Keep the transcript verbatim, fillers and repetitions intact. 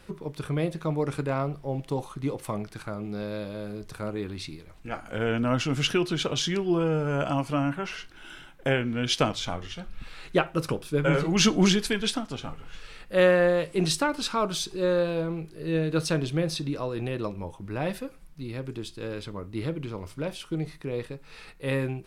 op de gemeente kan worden gedaan om toch die opvang te gaan, uh, te gaan realiseren. Ja, uh, nou is er een verschil tussen asielaanvragers uh, en uh, statushouders, hè? Ja, dat klopt. We hebben uh, hoe, hoe zitten we in de statushouders? Uh, in de statushouders, uh, uh, dat zijn dus mensen die al in Nederland mogen blijven. Die hebben dus, uh, zeg maar, die hebben dus al een verblijfsvergunning gekregen. En